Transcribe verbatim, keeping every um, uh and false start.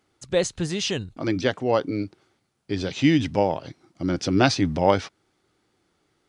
best position? I think Jack Wighton is a huge buy. I mean, it's a massive buy.